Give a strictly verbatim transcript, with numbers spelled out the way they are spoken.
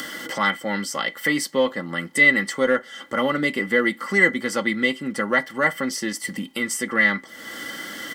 platforms like Facebook and LinkedIn and Twitter, but I want to make it very clear because I'll be making direct references to the Instagram